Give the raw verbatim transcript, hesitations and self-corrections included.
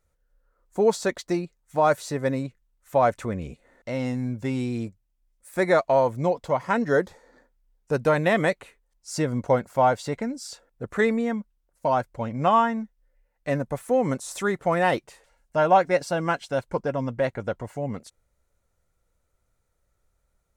four sixty, five seventy, five twenty. And the figure of zero to one hundred, the dynamic, seven point five seconds, the premium, five point nine, and the performance, three point eight. They like that so much they've put that on the back of the performance.